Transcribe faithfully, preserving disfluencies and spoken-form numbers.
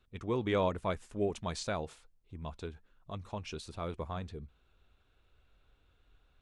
"It will be odd if I thwart myself," he muttered, unconscious that I was behind him.